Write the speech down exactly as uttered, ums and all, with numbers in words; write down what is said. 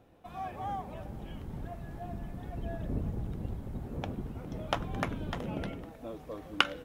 That was close to that.